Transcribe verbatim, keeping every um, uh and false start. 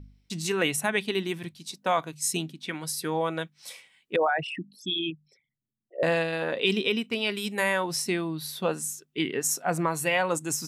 de ler, sabe aquele livro que te toca, que sim, que te emociona. Eu acho que eh, ele, ele tem ali, né, os seus, suas, as mazelas das